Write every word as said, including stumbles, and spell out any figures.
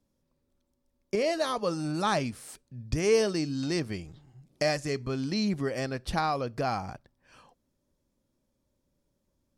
In our life, daily living as a believer and a child of God,